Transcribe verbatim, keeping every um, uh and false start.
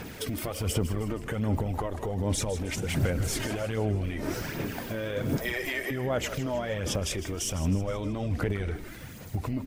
Se me faço esta pergunta porque eu não concordo com o Gonçalo neste aspecto, se calhar é o único. Eu acho que não é essa a situação, não é o não querer. O que me